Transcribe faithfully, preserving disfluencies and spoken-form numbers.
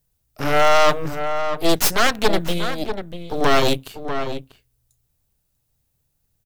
Um, it's not gonna be like like